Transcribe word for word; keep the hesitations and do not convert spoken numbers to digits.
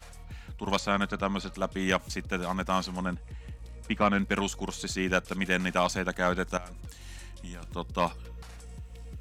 turvasäännöt ja tämmöiset läpi ja sitten annetaan semmoinen pikainen peruskurssi siitä, että miten niitä aseita käytetään. Ja tota,